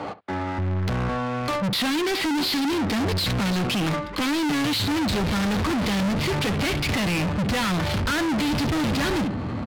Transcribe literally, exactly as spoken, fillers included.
Dryness हमेशा damage बालों की प्राइम नरिशमेंट जो बालों को डैमेज से प्रोटेक्ट करे। डाव अनबीटेबल डैमेज